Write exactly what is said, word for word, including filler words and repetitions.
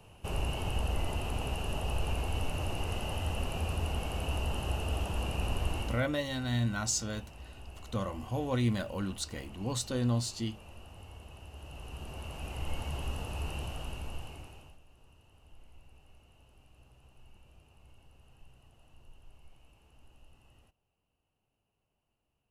Premenené na svet, v ktorom hovoríme o ľudskej dôstojnosti,